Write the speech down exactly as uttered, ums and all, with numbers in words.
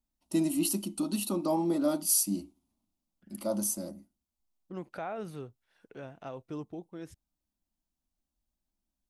Tendo em vista que todos estão dando o melhor de si em cada série. No caso, é, ah, pelo pouco conhecimento